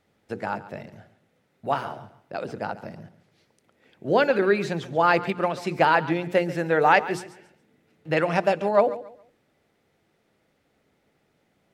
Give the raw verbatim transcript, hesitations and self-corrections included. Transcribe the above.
It's a God thing. Wow, that was a God thing. One of the reasons why people don't see God doing things in their life is they don't have that door open.